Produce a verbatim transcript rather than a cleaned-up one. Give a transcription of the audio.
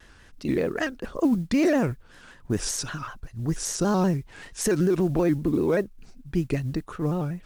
Dear, and oh dear, with sob and with sigh, said Little Boy Blue, and began to cry.